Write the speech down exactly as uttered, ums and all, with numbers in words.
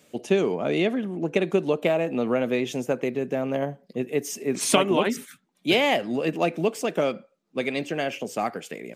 too. I mean, you ever get a good look at it and the renovations that they did down there? It, it's it's Sun like, Life. Looks, yeah, it like looks like a like an international soccer stadium.